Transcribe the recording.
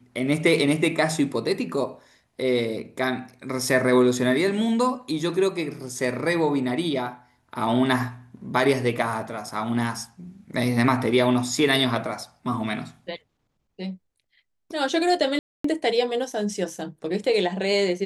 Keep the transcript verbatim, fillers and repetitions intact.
En este, en este caso hipotético, eh, cam- se revolucionaría el mundo y yo creo que se rebobinaría a unas varias décadas atrás, a unas, es más, te diría unos cien años atrás, más o menos. Sí. Sí. No, yo creo que también la gente estaría menos ansiosa, porque viste que las redes y